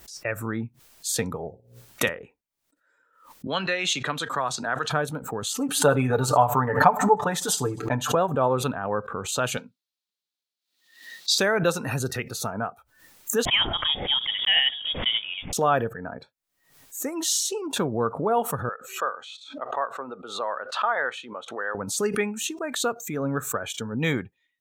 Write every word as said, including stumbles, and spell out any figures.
every single day. One day, she comes across an advertisement for a sleep study that is offering a comfortable place to sleep and twelve dollars an hour per session. Sarah doesn't hesitate to sign up. This slide every night. Things seem to work well for her at first. Apart from the bizarre attire she must wear when sleeping, she wakes up feeling refreshed and renewed.